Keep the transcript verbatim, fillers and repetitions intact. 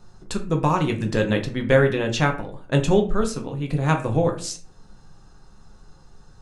took the body of the dead knight to be buried in a chapel, and told Percival he could have the horse.